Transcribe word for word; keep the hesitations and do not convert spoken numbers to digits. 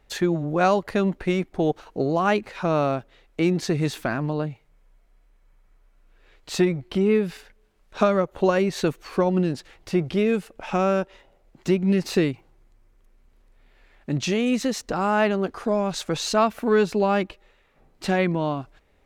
to welcome people like her into his family, to give her a place of prominence, to give her dignity. And Jesus died on the cross for sufferers like Tamar,